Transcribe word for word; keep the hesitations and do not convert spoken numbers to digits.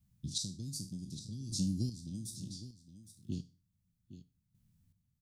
So basically, the technology was used here. Yeah. Yeah.